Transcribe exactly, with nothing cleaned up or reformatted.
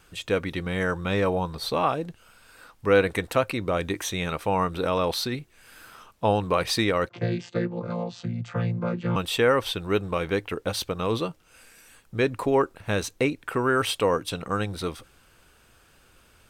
W D Mayer Mayo on the side. Bred in Kentucky by Dixiana Farms, L L C. Owned by C R K Stable, L L C. Trained by John Sheriffs and ridden by Victor Espinoza. Midcourt has eight career starts and earnings of